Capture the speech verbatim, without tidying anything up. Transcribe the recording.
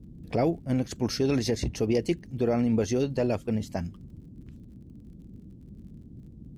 Clau en l'expulsió de l'exèrcit soviètic durant la invasió de l'Afganistan.